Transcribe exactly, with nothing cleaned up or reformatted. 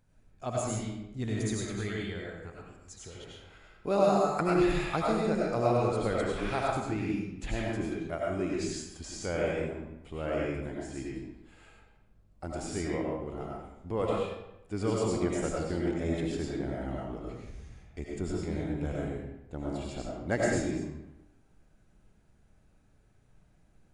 Obviously, you lose two or three year situation. Well, I mean, I think that a lot of those players would have to be tempted at least to stay and play the next season and to see what would happen. But there's also against that, there's going to be age of sitting down now. Look, it doesn't get any better than what's just happened. Next season,